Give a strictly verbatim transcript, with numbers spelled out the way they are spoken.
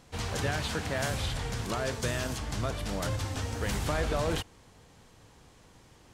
a dash for cash, live band, much more. Bring five dollars